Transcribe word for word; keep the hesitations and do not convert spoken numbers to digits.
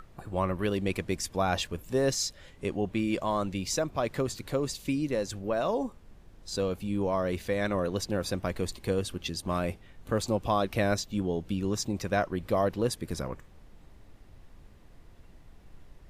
We want to really make a big splash with this. It will be on the Senpai Coast to Coast feed as well. So if you are a fan or a listener of Senpai Coast to Coast, which is my personal podcast, you will be listening to that regardless, because I would